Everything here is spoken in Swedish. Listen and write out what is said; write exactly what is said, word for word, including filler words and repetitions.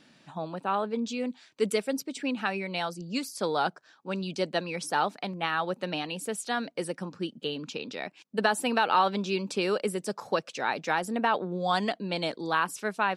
Home with Olive and June, the difference between how your nails used to look when you did them yourself and now with the Mani system is a complete game changer. The best thing about Olive and June too is it's a quick dry. Dries in about one minute, lasts for five